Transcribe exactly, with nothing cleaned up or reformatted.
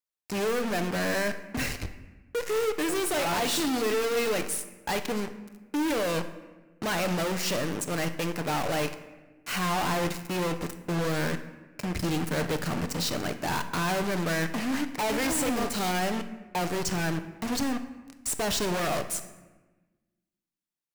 Do you remember? This is like, Gosh. I can literally, like, I can feel my emotions when I think about, like, how I would feel before competing for a big competition like that. I remember oh every single time, every time, every time, especially Worlds,